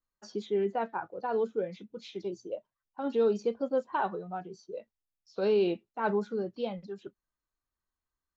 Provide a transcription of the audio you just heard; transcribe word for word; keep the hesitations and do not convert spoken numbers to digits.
其实在法国大多数人是不吃这些，他们只有一些特色菜会用到这些，所以大多数的店就是